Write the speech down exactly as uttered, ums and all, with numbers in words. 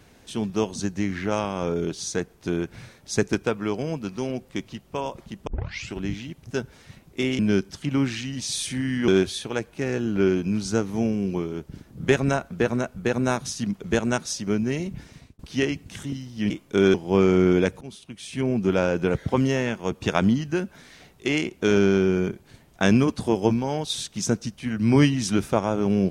D'ores et déjà euh, cette, euh, cette table ronde donc, qui, porte, qui porte sur l'Égypte et une trilogie sur, euh, sur laquelle euh, nous avons euh, Bernard, Bernard, Bernard, Sim, Bernard Simonet qui a écrit euh, euh, la construction de la, de la première pyramide et euh, un autre roman qui s'intitule Moïse le pharaon